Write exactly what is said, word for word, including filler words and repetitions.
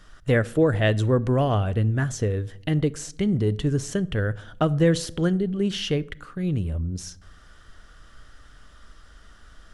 Their foreheads were broad and massive, and extended to the center of their splendidly shaped craniums.